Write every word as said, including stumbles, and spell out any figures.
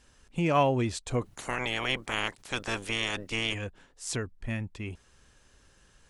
He always took Cornelia back to the Via Dea Serpenti.